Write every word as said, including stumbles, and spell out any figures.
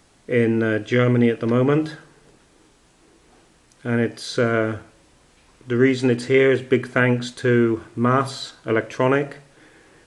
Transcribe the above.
in uh, Germany at the moment, and it's uh, the reason it's here is big thanks to Mass Electronic.